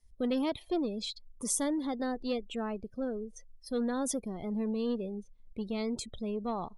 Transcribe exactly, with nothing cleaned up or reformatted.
When they had finished, the sun had not yet dried the clothes, so Nausicaa and her maidens began to play ball.